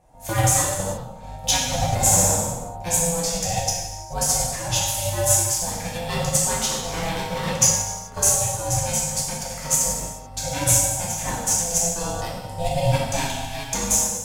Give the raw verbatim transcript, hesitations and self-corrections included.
For example, Julia Bissell as the Mortaded was to approach a female sex worker demanded by Julia at night, possibly causing his prospective customer to make some death throats and was involved in living and dead.